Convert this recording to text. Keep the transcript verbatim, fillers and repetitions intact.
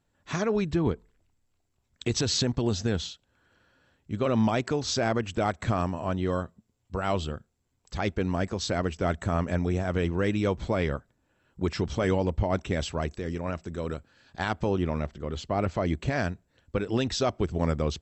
How do we do it? It's as simple as this. You go to michael savage dot com on your browser, type in michael savage dot com, and we have a radio player, which will play all the podcasts right there. You don't have to go to Apple. You don't have to go to Spotify. You can, but it links up with one of those